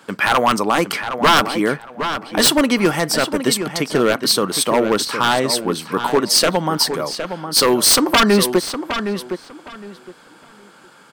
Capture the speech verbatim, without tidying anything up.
And Padawans alike, Padawans Rob, alike. Here. Rob here. I just want to give you a heads up that this particular episode of Star Wars Ties was recorded several months ago. So some of our news bits, some of our news bits, some of our news bits.